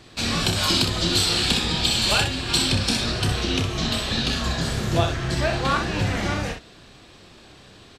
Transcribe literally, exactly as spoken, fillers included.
What? What? Quit walking.